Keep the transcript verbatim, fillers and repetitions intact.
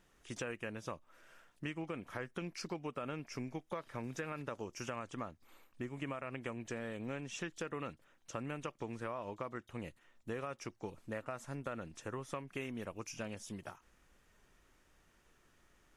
기자회견에서 미국은 갈등 추구보다는 중국과 경쟁한다고 주장하지만 미국이 말하는 경쟁은 실제로는 전면적 봉쇄와 억압을 통해 내가 죽고 내가 산다는 제로섬 게임이라고 주장했습니다.